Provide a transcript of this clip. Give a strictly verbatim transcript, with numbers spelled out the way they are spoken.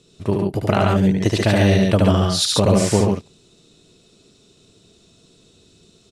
popravím, teďka je doma skoro furt.